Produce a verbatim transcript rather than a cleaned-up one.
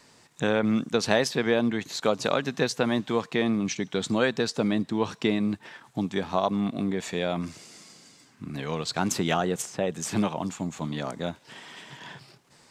Ähm, das heißt, wir werden durch das ganze Alte Testament durchgehen, ein Stück das Neue Testament durchgehen und wir haben ungefähr, ja, das ganze Jahr jetzt Zeit, das ist ja noch Anfang vom Jahr, gell?